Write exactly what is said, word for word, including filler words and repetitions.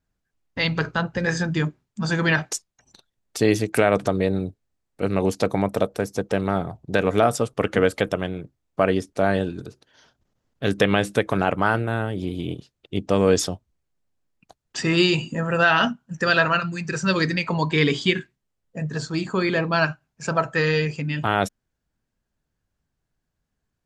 Es impactante en ese sentido. No sé qué opinas. Sí, sí, claro, también pues me gusta cómo trata este tema de los lazos, porque ves que también por ahí está el, el tema este con la hermana y, y todo eso. Sí, es verdad. ¿Eh? El tema de la hermana es muy interesante porque tiene como que elegir entre su hijo y la hermana. Esa parte es genial. Ah,